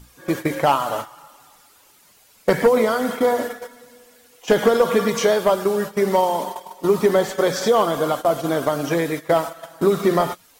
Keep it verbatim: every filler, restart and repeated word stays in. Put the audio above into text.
santificare. E poi anche c'è quello che diceva l'ultimo, l'ultima espressione della pagina evangelica, l'ultima